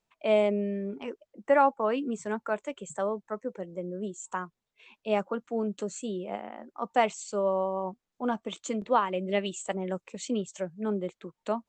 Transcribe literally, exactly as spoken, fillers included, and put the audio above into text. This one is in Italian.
Ehm, e però poi mi sono accorta che stavo proprio perdendo vista e a quel punto sì, ehm, ho perso una percentuale della vista nell'occhio sinistro, non del tutto,